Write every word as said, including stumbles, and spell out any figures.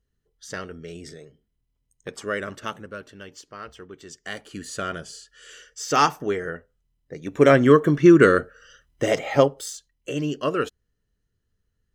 sound amazing. That's right, I'm talking about tonight's sponsor, which is Acusonus. Software that you put on your computer that helps any other